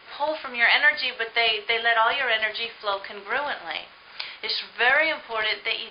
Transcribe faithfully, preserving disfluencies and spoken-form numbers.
pull from your energy, but they, they let all your energy flow congruently. It's very important that you